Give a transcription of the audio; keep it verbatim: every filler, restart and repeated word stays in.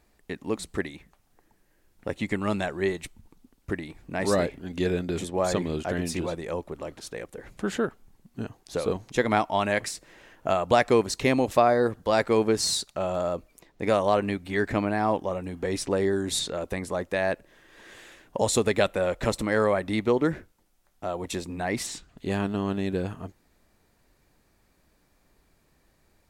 it looks pretty, like you can run that ridge pretty nicely. Right, and get into which is why some of those drainages. I can see why the elk would like to stay up there. For sure. Yeah. So, so. check them out, onX. Uh, Black Ovis Camo Fire, Black Ovis. Uh, they got a lot of new gear coming out, a lot of new base layers, uh, things like that. Also, they got the custom Arrow I D builder, uh, which is nice. Yeah, I know. I need a. I'm